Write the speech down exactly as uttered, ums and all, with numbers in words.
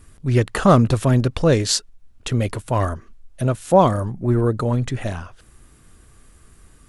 We had come to find a place to make a farm, and a farm we were going to have.